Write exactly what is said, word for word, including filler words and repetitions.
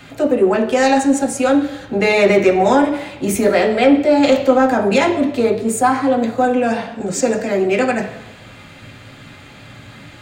Pero igual queda la sensación de, de temor y si realmente esto va a cambiar, porque quizás a lo mejor los, no sé, los carabineros para